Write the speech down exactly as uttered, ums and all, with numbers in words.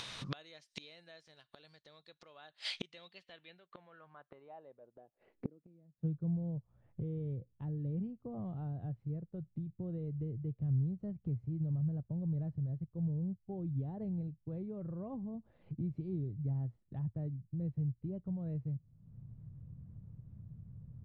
varias tiendas en las cuales me tengo que probar y tengo que estar viendo como los materiales, ¿verdad? Creo que ya soy como eh, alérgico a, a cierto tipo de, de, de camisas que sí, nomás me la pongo, mira, se me hace como un collar en el cuello rojo y sí, ya hasta me sentía como desesperado